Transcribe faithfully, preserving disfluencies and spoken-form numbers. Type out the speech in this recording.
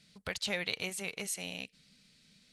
Súper chévere ese, ese